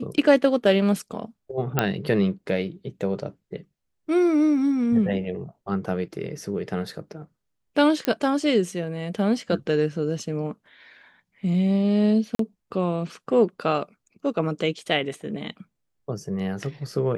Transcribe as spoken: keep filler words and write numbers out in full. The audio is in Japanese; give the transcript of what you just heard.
と、行かれたことありますか？はい、去年一回行ったことあって、うんうんうんうん。屋台でもパン食べて、すごい楽しかった。楽しか、楽しいですよね。楽しかったです、私も。へえ、そっか、福岡。福岡また行きたいですね。そうですね、あそこすご